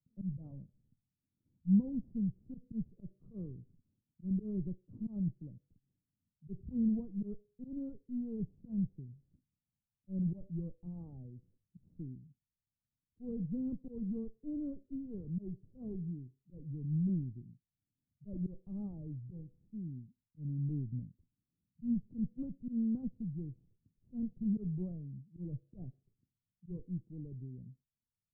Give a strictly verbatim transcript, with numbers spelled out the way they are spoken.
unbalanced. Motion sickness occurs when there is a conflict between what your inner ear senses and what your eyes see. For example, your inner ear may tell you that you're moving, but your eyes don't see any movement. These conflicting messages sent to your brain will affect your equilibrium.